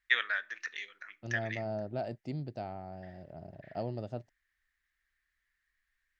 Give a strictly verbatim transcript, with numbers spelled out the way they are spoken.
ايه ولا قدمت لايه ولا انا بتعمل ايه؟ ما لا التيم بتاع، آه، اول ما دخلت